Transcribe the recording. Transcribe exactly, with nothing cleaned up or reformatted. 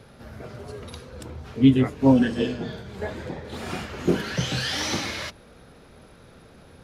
You just quoted it.